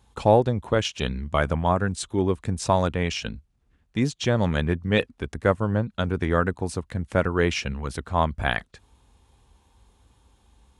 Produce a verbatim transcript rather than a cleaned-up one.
Called in question by the modern school of consolidation, these gentlemen admit that the government under the Articles of Confederation was a compact.